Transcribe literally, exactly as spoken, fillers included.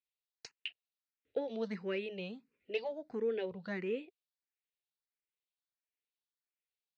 Ũmũthĩ hwaĩ-inĩ nĩ gũgũkorwo na ũrugarĩ